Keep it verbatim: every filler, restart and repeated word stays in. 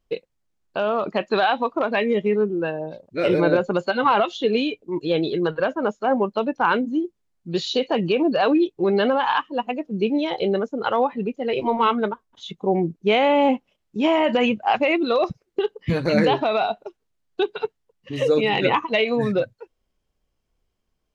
اه كانت بقى فقرة تانية غير ال- لا آه، المدرسة. بس أنا معرفش ليه يعني المدرسة نفسها مرتبطة عندي بالشتاء الجامد قوي. وإن أنا بقى أحلى حاجة في الدنيا إن مثلا أروح البيت ألاقي ماما عاملة محشي كرنب. ياه، ياه، ده يبقى فاهم اللي هو الدفى ايوه بقى. بالظبط. يعني أحلى يوم ده.